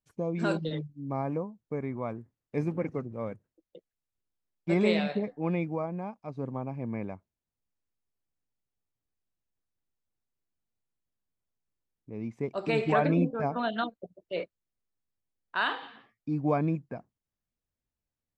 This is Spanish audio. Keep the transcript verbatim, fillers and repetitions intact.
Está Ok, bien malo, pero igual. Es súper corto. A ver. ¿Qué ok, le a ver. dice una iguana a su hermana gemela? Le dice Ok, creo que me equivoqué iguanita, con el nombre. porque- ¿Ah? iguanita.